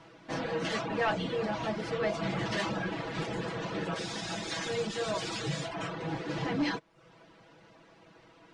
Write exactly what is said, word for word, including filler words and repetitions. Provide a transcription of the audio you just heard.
比较低的话就是外星人的，所以就还没有。